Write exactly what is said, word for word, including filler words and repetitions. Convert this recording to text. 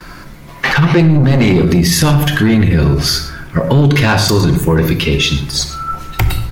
Topping many of these soft green hills are old castles and fortifications.